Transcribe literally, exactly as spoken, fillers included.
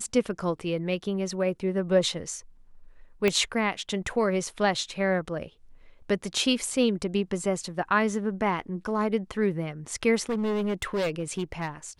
difficulty in making his way through the bushes, which scratched and tore his flesh terribly. But the chief seemed to be possessed of the eyes of a bat and glided through them, scarcely moving a twig as he passed.